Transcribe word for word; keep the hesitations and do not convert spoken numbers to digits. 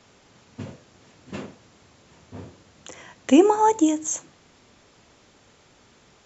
ты молодец